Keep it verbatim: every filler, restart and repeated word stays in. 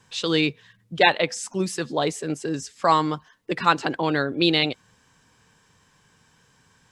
actually get exclusive licenses from the content owner, meaning